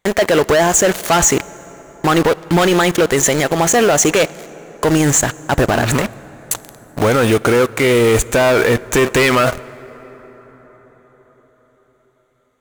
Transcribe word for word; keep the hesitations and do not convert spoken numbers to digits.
que lo puedas hacer fácil. Money, Money Mindflow te enseña cómo hacerlo, así que comienza a prepararte. Bueno, yo creo que esta, este tema